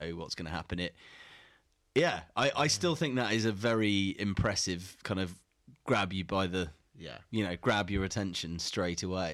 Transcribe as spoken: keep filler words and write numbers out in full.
oh, what's going to happen? It, yeah, I, I still think that is a very impressive kind of grab you by the, yeah, you know, grab your attention straight away.